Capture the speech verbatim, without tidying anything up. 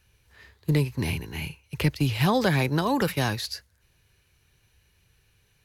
Nu denk ik, nee, nee, nee. Ik heb die helderheid nodig juist.